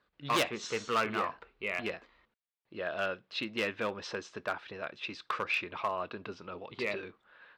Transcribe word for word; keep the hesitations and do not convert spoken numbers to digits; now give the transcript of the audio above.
Yes. After it's been blown yeah. up. Yeah. Yeah. Yeah. Uh, she, yeah. Vilma says to Daphne that she's crushing hard and doesn't know what to yeah. do.